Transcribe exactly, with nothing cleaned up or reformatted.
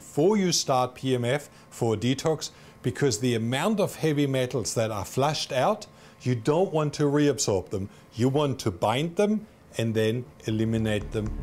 before you start P M F for a detox, because the amount of heavy metals that are flushed out, you don't want to reabsorb them. You want to bind them and then eliminate them